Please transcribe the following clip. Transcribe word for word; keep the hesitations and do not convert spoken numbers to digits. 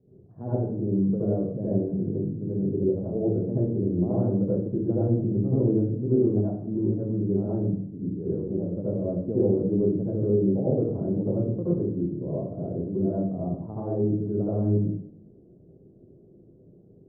haven't been without saying in the video have all the tension in your mind, but the design team is really literally have to do every design easier. We have specialized skill that we wouldn't necessarily need all the time, so that's a perfect reason to go outside. If we have uh, high design